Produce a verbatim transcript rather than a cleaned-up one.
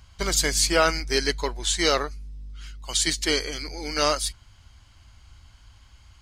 La función esencial de Le Corbusier consiste en una